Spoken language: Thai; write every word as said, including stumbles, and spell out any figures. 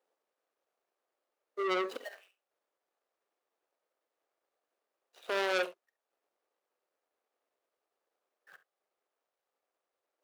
อืมใช่ใช่